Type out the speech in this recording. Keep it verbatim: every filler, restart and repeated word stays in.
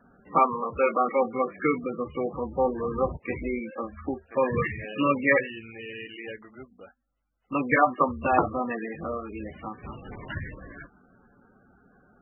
Annars är det bara Roblox-gubben som står på bollen, Rocket League som fotboll. Någon Lego-gubbe. Någon grabb som bävar när vi hör liksom.